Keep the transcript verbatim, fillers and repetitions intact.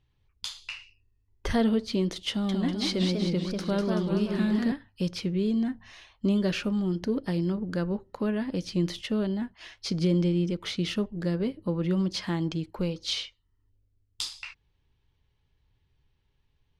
Tihariho kintu kyona kishemereire kutwarwa omu ihanga, ekibiina ningashi omuntu aine obugabe okukora ekintu kyona kigyendereire kushiisha obugabe oburi omu kihandiiko eki.